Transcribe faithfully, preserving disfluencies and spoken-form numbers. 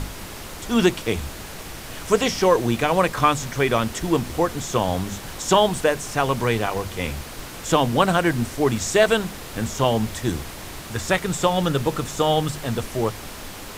to the King. For this short week, I want to concentrate on two important psalms, psalms that celebrate our King. Psalm one forty-seven and Psalm two. The second psalm in the book of Psalms and the fourth